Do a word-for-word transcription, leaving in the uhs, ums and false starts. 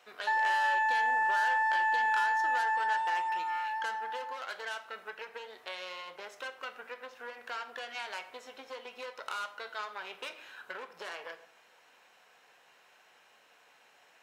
uh, can work uh, can also work on a battery. Computer को अगर आप computer पे डेस्कटॉप कंप्यूटर पे स्टूडेंट काम कर रहे हैं, इलेक्ट्रिसिटी चली गई तो आपका काम वहीं पे रुक जाएगा।